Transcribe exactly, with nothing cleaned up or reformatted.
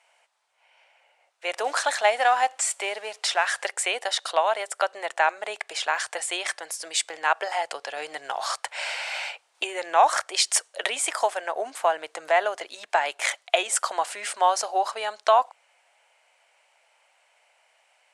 Wer dunkle Kleider anhat, der wird schlechter sehen, das ist klar. Jetzt gerade in der Dämmerung, bei schlechter Sicht, wenn es zum Beispiel Nebel hat oder auch in der Nacht. In der Nacht ist das Risiko für einen Unfall mit dem Velo oder E-Bike eins Komma fünf Mal so hoch wie am Tag.